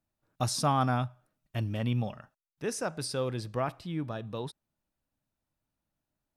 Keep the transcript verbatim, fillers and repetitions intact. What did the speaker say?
Asana, and many more. This episode is brought to you by Boast.